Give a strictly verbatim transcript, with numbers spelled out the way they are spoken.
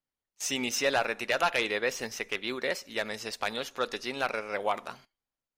S'inicià la retirada gairebé sense queviures i amb els espanyols protegint la rereguarda.